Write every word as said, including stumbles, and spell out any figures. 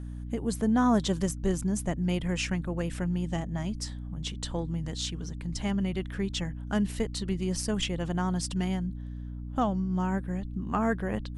It was the knowledge of this business that made her shrink away from me that night, when she told me that she was a contaminated creature, unfit to be the associate of an honest man. Oh, Margaret, Margaret,